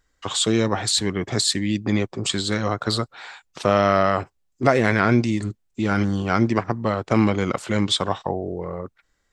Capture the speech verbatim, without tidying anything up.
شخصية، بحس باللي بتحس بيه، الدنيا بتمشي ازاي وهكذا. ف لا يعني عندي، يعني عندي محبة تامة للأفلام بصراحة،